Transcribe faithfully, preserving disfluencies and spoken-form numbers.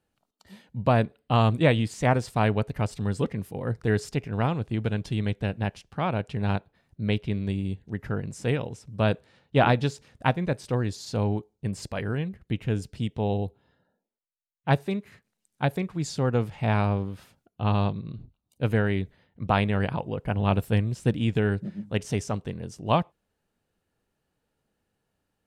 But um, yeah, you satisfy what the customer is looking for. They're sticking around with you, but until you make that next product, you're not making the recurring sales. But yeah, I just, I think that story is so inspiring because people, I think, I think we sort of have um, a very binary outlook on a lot of things that either, mm-hmm. like say something is luck,